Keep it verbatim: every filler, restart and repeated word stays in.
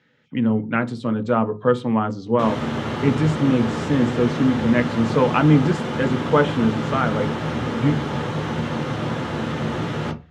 you know, not just on the job, but personal lives as well. It just makes sense, those human connections. So, I mean, just as a question as a side, like, you,